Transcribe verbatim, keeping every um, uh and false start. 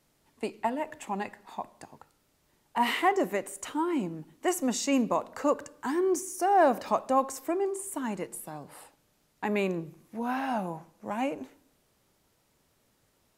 The electronic hot dog. Ahead of its time, this machine bot cooked and served hot dogs from inside itself. I mean, whoa, right?